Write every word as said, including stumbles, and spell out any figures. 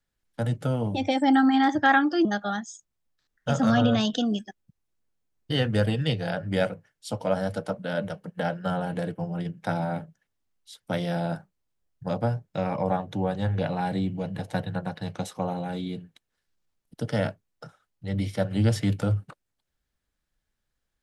Kan itu Ya kayak fenomena sekarang tuh nggak kelas. Ya eh, semuanya eh, dinaikin gitu. iya biar ini kan, biar sekolahnya tetap da- dapat dana lah dari pemerintah supaya apa eh, orang tuanya nggak lari buat daftarin anaknya ke sekolah lain. Itu kayak menyedihkan juga sih itu.